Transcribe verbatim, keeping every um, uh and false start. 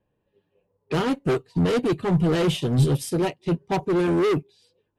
Guidebooks may be compilations of selected popular routes